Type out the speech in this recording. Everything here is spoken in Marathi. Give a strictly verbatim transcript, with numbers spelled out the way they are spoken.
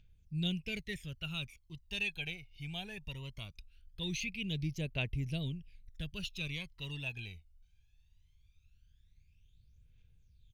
नंतर ते स्वतःच उत्तरेकडे हिमालय पर्वतात कौशिकी नदीच्या काठी जाऊन तपश्चर्या करू लागले.